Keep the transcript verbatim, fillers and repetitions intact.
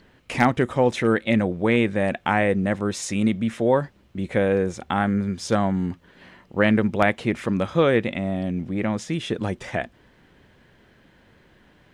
counterculture in a way that I had never seen it before, because I'm some random black kid from the hood and we don't see shit like that.